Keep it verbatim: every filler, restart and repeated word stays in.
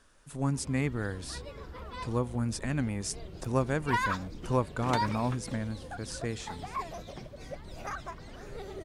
love one's neighbors, to love one's enemies, to love everything, to love God in all his manifestations.